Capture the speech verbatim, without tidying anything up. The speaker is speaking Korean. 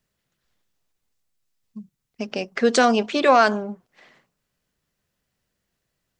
되게 교정이 필요한